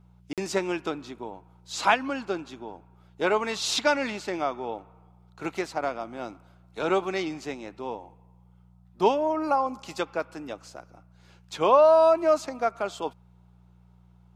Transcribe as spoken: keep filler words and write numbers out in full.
인생을 던지고 삶을 던지고 여러분의 시간을 희생하고 그렇게 살아가면 여러분의 인생에도 놀라운 기적 같은 역사가 전혀 생각할 수 없